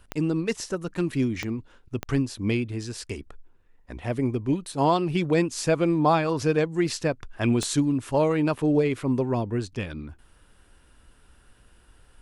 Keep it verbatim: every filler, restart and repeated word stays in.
In the midst of the confusion, the prince made his escape, and having the boots on, he went seven miles at every step, and was soon far enough away from the robbers' den.